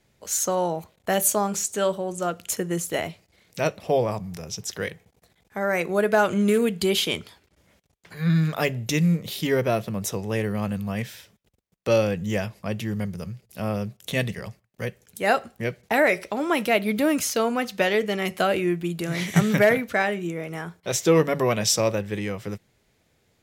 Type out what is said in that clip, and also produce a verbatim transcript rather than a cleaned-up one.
Soul. That song still holds up to this day. That whole album does. It's great. All right. What about New Edition? Mm, I didn't hear about them until later on in life. But yeah, I do remember them. Uh, Candy Girl, right? Yep. Yep. Eric, oh my God, you're doing so much better than I thought you would be doing. I'm very proud of you right now. I still remember when I saw that video for the